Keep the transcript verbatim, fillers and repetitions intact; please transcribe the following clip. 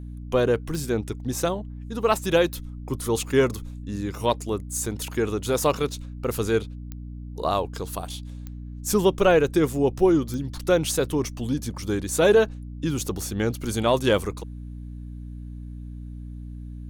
para Presidente da Comissão e do braço direito, cotovelo esquerdo e rótula de centro-esquerda de José Sócrates para fazer lá o que ele faz. Silva Pereira teve o apoio de importantes setores políticos da Ericeira e do estabelecimento prisional de Évora.